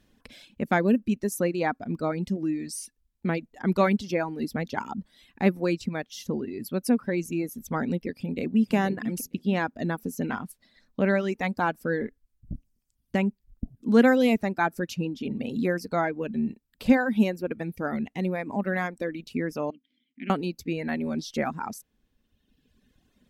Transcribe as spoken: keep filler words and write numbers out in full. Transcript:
If I would have beat this lady up, I'm going to lose my, I'm going to jail and lose my job. I have way too much to lose. What's so crazy is it's Martin Luther King Day weekend. I'm speaking up. Enough is enough. Literally, thank God for, thank, literally, I thank God for changing me. Years ago, I wouldn't care. Hands would have been thrown. Anyway, I'm older now. I'm thirty-two years old. I don't need to be in anyone's jailhouse.